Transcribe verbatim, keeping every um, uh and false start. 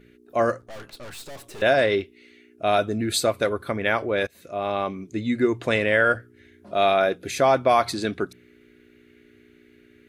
our our, our stuff today, uh, the new stuff that we're coming out with, um, the Yugo Plein Air, uh, Bashad boxes in particular.